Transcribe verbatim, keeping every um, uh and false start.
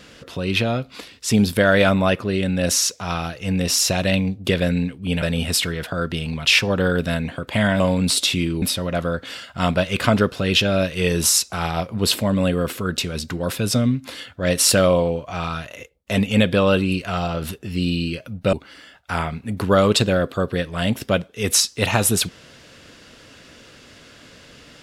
Plasia seems very unlikely in this uh, in this setting, given, you know, any history of her being much shorter than her parents to or whatever. Um, but achondroplasia is uh, was formerly referred to as dwarfism, right? So uh, an inability of the bone um, grow to their appropriate length, but it's it has this